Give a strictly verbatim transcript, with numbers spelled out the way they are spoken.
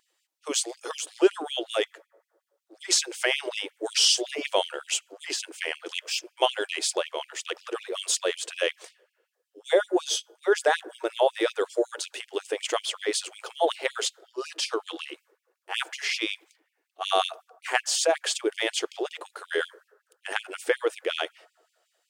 whose, whose literal, like, recent family were slave owners, recent family, like modern-day slave owners, like literally own slaves today. Where was, where's that woman and all the other hordes of people who think Trump's a racist when Kamala Harris literally, after she uh, had sex to advance her political career and had an affair with a guy,